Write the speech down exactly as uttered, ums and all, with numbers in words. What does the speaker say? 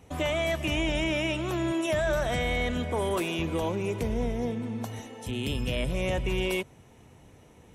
Khép kín nhớ em tôi gọi tên, chỉ nghe tiếng